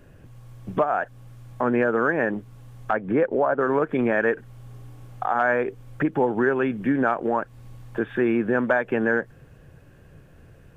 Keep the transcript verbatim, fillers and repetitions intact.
But on the other end, I get why they're looking at it. I people really do not want to see them back in there.